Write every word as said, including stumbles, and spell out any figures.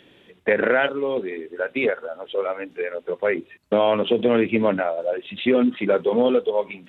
enterrarlo de, de la tierra, no solamente de nuestro país. No, nosotros no dijimos nada. La decisión, si la tomó, la tomó Quintana.